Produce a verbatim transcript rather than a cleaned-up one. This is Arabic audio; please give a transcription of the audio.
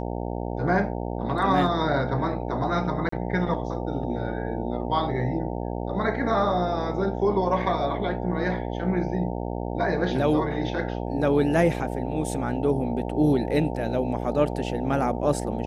تمام. طب ما تمام. انا طب ما طب ما انا طب ما انا كده لو حسبت ال- الاربعه اللي جايين، طب ما انا كده زي الفل، واروح اروح لعيبه مريح شامبيونز ليج. لا يا باشا، لو الدوري ليه شكل. لو اللائحة في الموسم عندهم بتقول انت لو ما حضرتش الملعب اصلا مش